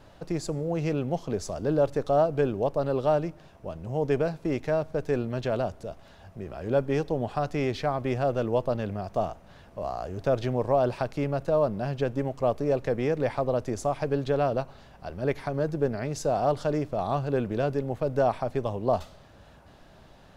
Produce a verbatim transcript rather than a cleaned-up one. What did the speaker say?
سموه المخلصة للارتقاء بالوطن الغالي والنهوض به في كافة المجالات بما يلبي طموحات شعب هذا الوطن المعطاء، ويترجم الرؤى الحكيمة والنهج الديمقراطي الكبير لحضرة صاحب الجلالة الملك حمد بن عيسى آل خليفة عاهل البلاد المفدى حفظه الله.